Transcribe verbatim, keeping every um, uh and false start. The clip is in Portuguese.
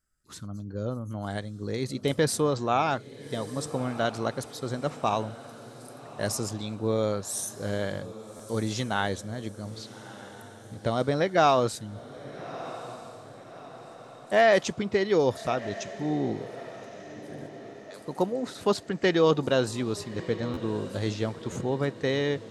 se eu não me engano, não era inglês. E tem pessoas lá, tem algumas comunidades lá que as pessoas ainda falam essas línguas é, originais, né, digamos. Então é bem legal, assim. É, é tipo interior, sabe? É tipo como se fosse pro interior do Brasil, assim, dependendo do- da região que tu for, vai ter